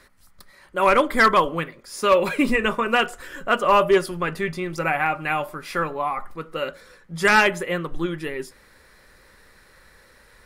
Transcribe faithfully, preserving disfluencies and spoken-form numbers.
Now, I don't care about winning, so, you know, and that's that's obvious with my two teams that I have now for sure locked, with the Jags and the Blue Jays.